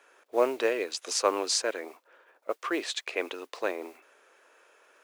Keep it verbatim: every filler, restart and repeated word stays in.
One day as the sun was setting, a priest came to the plain.